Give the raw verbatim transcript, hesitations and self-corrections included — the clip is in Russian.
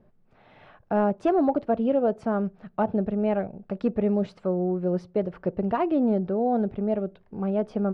Темы могут варьироваться от, например, какие преимущества у велосипедов в Копенгагене, до, например, вот моя тема